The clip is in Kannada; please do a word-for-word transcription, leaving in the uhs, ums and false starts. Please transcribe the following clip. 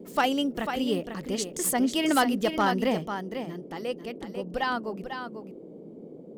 ಫೈಲಿಂಗ್ ಪ್ರಕ್ರಿಯೆ ಅದೆಷ್ಟು ಸಂಕೀರ್ಣವಾಗಿದ್ಯಪ್ಪ ಅಂದ್ರೆ ನನ್ ತಲೆ ಕೆಟ್ಟ ಗೊಬ್ಬರ ಆಗೋಗಿತ್ತು.